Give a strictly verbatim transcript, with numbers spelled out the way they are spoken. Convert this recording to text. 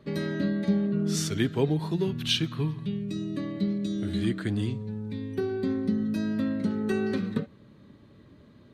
сліпому хлопчику в вікні.